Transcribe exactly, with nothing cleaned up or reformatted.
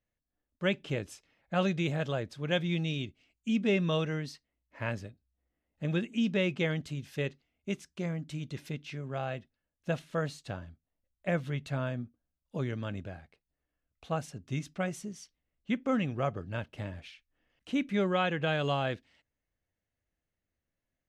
Brake kits, L E D headlights, whatever you need, eBay Motors has it. And with eBay Guaranteed Fit, it's guaranteed to fit your ride the first time, every time, or your money back. Plus, at these prices, you're burning rubber, not cash. Keep your ride or die alive